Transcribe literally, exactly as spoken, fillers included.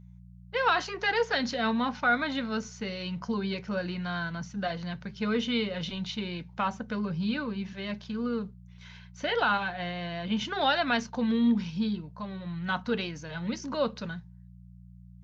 Eu acho interessante, é uma forma de você incluir aquilo ali na, na cidade, né? Porque hoje a gente passa pelo rio e vê aquilo, sei lá, é, a gente não olha mais como um rio, como natureza, é um esgoto, né?